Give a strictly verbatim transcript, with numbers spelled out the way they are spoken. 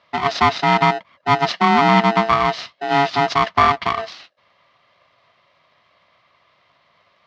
associated with the small modem device used in such broadcasts.